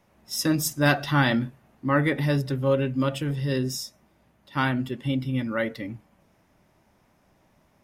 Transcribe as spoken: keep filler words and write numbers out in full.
Since that time, Margit has devoted much of his time to painting and writing.